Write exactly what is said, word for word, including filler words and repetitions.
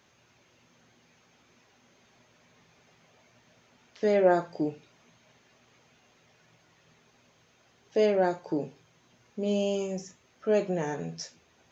Feraku. Feraku means pregnant.